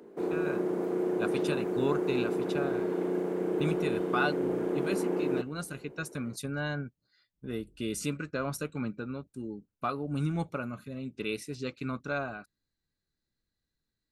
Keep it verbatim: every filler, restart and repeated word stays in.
la fecha de corte, la fecha límite de pago. Y ves que en algunas tarjetas te mencionan de que siempre te vamos a estar comentando tu pago mínimo para no generar intereses, ya que en otras